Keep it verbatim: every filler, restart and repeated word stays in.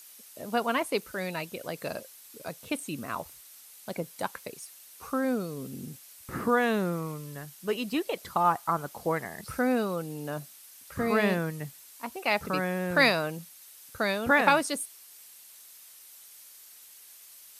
But when I say prune, I get like a, a kissy mouth, like a duck face. Prune. Prune. But you do get taught on the corners. Prune. Prune. Prune. I think I have prune. to do prune. Prune. Prune. If I was just